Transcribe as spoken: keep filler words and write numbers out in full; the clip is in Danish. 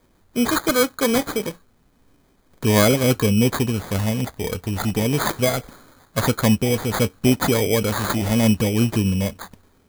Men så skal du ikke gå med til det. Du har allerede gået med til det ved forhandlingsbordet. Det vil sige, det er lidt svært, og så komme på sig, så bitche over det, og så sige, at han er en dårlig dominant.